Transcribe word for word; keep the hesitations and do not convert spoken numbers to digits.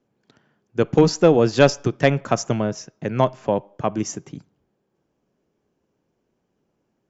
the poster was just to thank customers and not for publicity